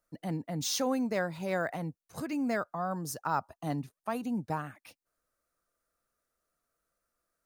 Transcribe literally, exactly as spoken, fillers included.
and, and showing their hair and putting their arms up and fighting back.